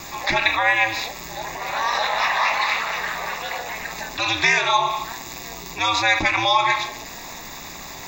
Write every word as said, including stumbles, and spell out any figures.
Cut the grass. Those are deal though. You know what I'm saying? Pay the mortgage.